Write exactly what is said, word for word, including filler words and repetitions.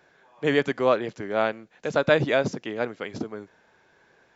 then we have to go out we have to run then sometimes he ask okay run with your instrument